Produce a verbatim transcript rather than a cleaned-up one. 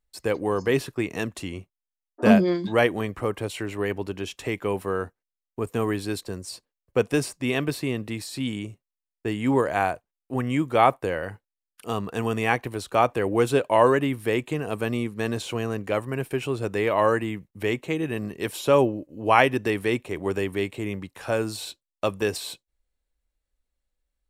that were basically empty, that mm-hmm. right-wing protesters were able to just take over with no resistance. But this, the embassy in D C that you were at, when you got there, um, and when the activists got there, was it already vacant of any Venezuelan government officials? Had they already vacated? And if so, why did they vacate? Were they vacating because of this